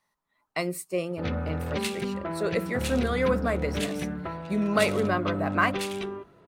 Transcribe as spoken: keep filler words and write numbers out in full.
and staying in, in frustration. So if you're familiar with my business, you might remember that my